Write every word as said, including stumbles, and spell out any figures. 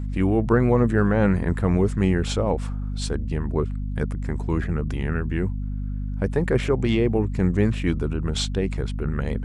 "If you will bring one of your men and come with me yourself," said Gimblett at the conclusion of the interview, "I think I shall be able to convince you that a mistake has been made."